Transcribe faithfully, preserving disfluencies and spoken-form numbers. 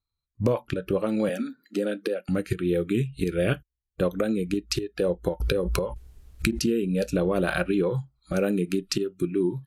Bok latuke angwen gin adek ma kiryeyogi i rek dok rangigi tye te opok te opok gitye i nget lawala aryo ma rangigi tye bulu